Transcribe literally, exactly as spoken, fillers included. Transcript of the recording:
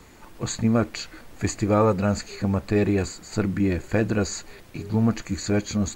Osnivač Festivala dramskih amaterija Srbije Fedras i glumačkih svečanosti